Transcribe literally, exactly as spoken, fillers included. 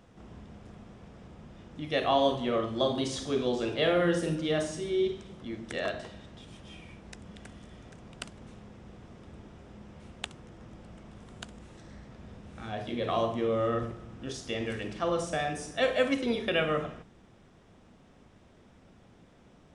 You get all of your lovely squiggles and errors in D S C. You get uh, you get all of your your standard IntelliSense, everything you could ever